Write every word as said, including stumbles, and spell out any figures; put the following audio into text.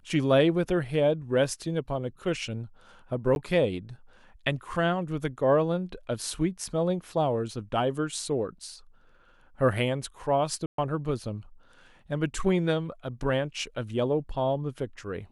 She lay with her head resting upon a cushion of brocade, and crowned with a garland of sweet-smelling flowers of divers sorts. Her hands crossed upon her bosom, and between them a branch of yellow palm of victory.